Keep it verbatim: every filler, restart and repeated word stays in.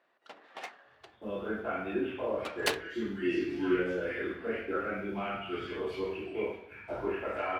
Sono trent'anni di sport, quindi il, il questo rendimento soprattutto a questa